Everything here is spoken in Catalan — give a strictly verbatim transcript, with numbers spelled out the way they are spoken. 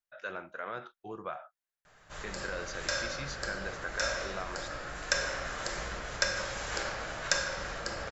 de l'entramat urbà, entre els edificis que han destacat la masia.